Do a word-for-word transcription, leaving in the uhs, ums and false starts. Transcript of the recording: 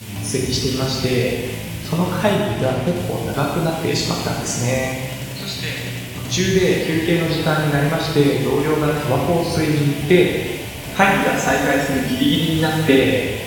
設していまして、その会議が結構長くなってしまったんですね。そして途中で休憩の時間になりまして、同僚がタバコを吸いに行って、会議が再開するギリギリになって